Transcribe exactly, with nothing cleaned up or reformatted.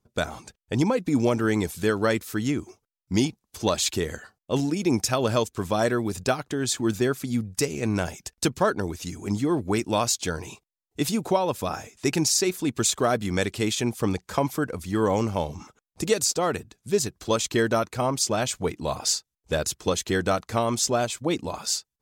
Bound. And you might be wondering if they're right for you. Meet PlushCare, a leading telehealth provider with doctors who are there for you day and night to partner with you in your weight loss journey. If you qualify, they can safely prescribe you medication from the comfort of your own home. To get started, visit plushcare.com slash weight loss. That's plushcare.com slash weight loss.